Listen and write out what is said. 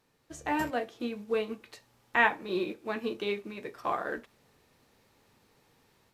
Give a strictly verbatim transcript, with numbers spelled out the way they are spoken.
Just add like he winked at me when he gave me the card.